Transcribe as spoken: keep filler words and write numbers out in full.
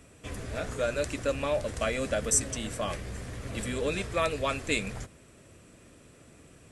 Ha? Kerana kita mau a biodiversity farm. If you only plant one thing,